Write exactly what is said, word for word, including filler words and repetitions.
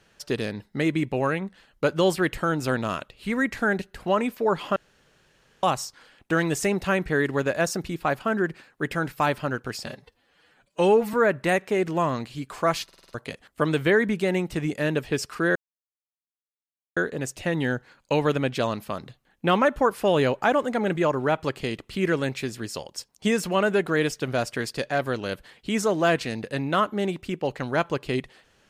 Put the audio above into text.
in may be boring, but those returns are not. He returned twenty-four hundred plus during the same time period where the S and P five hundred returned five hundred percent. Over a decade long, he crushed the market from the very beginning to the end of his career and his tenure over the Magellan Fund. Now, my portfolio, I don't think I'm going to be able to replicate Peter Lynch's results. He is one of the greatest investors to ever live. He's a legend, and not many people can replicate